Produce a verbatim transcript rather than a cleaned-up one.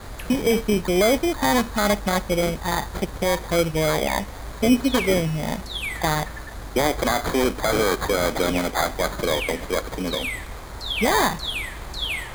He is the global head of product marketing at Secure Code Warrior. Thank you for being here, Scott. Yeah, it's an absolute pleasure to join you on the podcast today. Thanks for the opportunity. Yeah.